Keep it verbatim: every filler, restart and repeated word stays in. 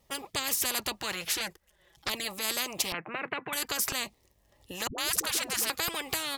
पूण पास जाला तो परिक्षेंत आनी वेल्यान झेत मारता पळय कसले, लज कशी दिसा काय म्हणटा हांव.